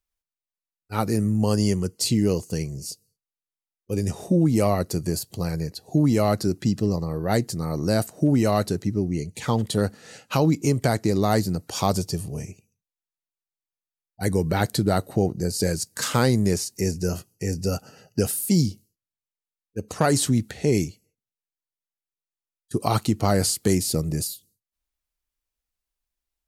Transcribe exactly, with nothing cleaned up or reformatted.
not in money and material things, but in who we are to this planet, who we are to the people on our right and our left, who we are to the people we encounter, how we impact their lives in a positive way. I go back to that quote that says, kindness is the, is the, the fee, the price we pay to occupy a space on this